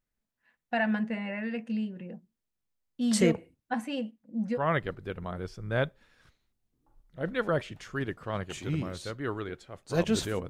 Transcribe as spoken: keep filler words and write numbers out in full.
para mantener el equilibrio. Y sí. yo, así, yo... Chronic epididymitis, and that... I've never actually treated chronic epididymitis. That'd be a really a tough problem just, to deal with.